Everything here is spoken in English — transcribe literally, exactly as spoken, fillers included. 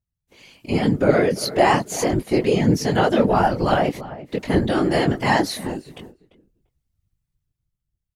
And birds, bats, amphibians, and other wildlife depend on them as food.